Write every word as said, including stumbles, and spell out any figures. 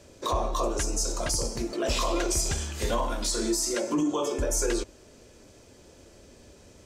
car colors and stuff, because some people like colors, you know, and so you see a blue button that says